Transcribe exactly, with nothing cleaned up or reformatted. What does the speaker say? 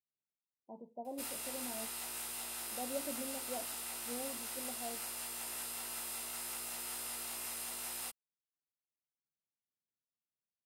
هتشتغلي تقفلي معاكي، ده بياخد منك وقت مجهود وكل حاجة.